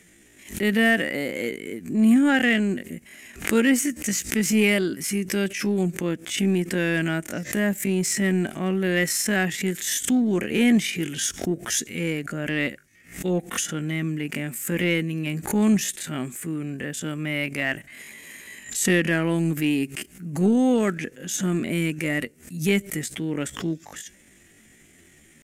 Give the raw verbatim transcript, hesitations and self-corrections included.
Det där, eh, ni har en på det sättet speciell situation på Kimitoöarna att, att där finns en alldeles särskilt stor enskild skogsägare också, nämligen föreningen Konstsamfundet som äger Södra Långvik gård, som äger jättestora skogs